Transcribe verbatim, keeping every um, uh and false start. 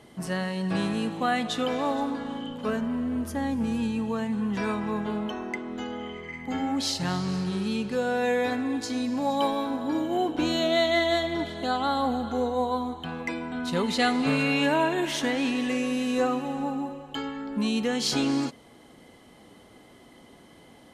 在你怀中，困在你温柔，不想一个人寂寞无边漂泊，就像鱼儿水里游，你的心